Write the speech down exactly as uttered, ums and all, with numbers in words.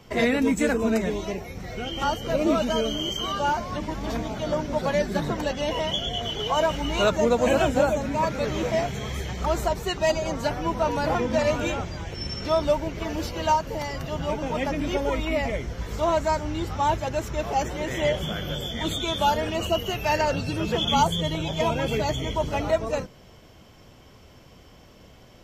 नीचे रखो। खासकर दो हजार उन्नीस के बाद जम्मू कश्मीर के लोगों को बड़े जख्म लगे हैं और अब उम्मीद करते हैं सरकार बनी है वो सबसे पहले इन जख्मों का मरहम करेगी। जो लोगों की मुश्किलात हैं, जो लोगों को तकलीफ हुई है दो हजार उन्नीस पाँच अगस्त के फैसले से, उसके बारे में सबसे पहला रेजोल्यूशन पास करेगी कि हम उस फैसले को कंडेम करें।